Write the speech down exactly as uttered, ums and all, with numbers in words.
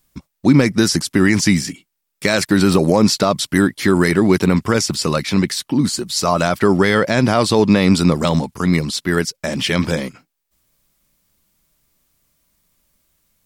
We make this experience easy. Caskers is a one-stop spirit curator with an impressive selection of exclusive, sought-after, rare, and household names in the realm of premium spirits and champagne.